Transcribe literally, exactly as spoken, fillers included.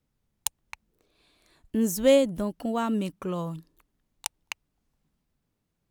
Nzue dɔ̃ku wamɛ́ klɔi.